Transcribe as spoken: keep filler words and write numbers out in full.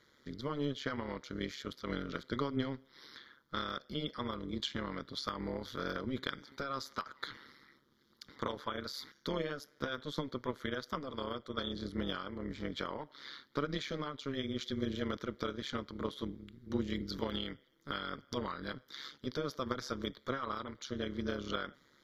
dzwonić. Ja mam oczywiście ustawione, że w tygodniu i analogicznie mamy to samo w weekend. Teraz tak. Profiles. Tu, jest, tu są te profile standardowe, tutaj nic nie zmieniałem, bo mi się nie chciało. Traditional, czyli jeśli będziemy tryb traditional, to po prostu budzik dzwoni normalnie. I to jest ta wersja with prealarm, czyli jak widać, że